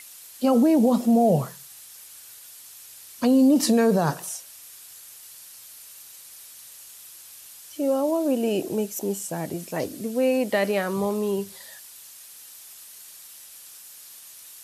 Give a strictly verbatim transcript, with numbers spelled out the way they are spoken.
You're way worth more. And you need to know that. Tiwa, what really makes me sad is like the way Daddy and Mommy